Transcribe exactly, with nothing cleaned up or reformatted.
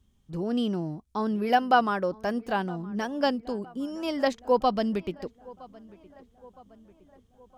ಧೋನಿನೋ ಅವ್ನ್ ವಿಳಂಬ ಮಾಡೋ ತಂತ್ರನೋ ನಂಗಂತೂ ಇನ್ನಿಲ್ದಷ್ಟ್ ಕೋಪ ಬಂದ್ಬಿಟಿತ್ತು.